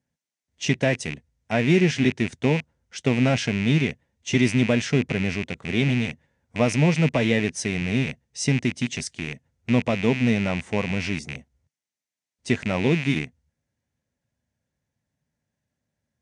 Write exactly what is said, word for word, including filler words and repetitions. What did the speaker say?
Читатель, а веришь ли ты в то, что в нашем мире через небольшой промежуток времени, возможно, появятся иные, синтетические, но подобные нам формы жизни? Технологии,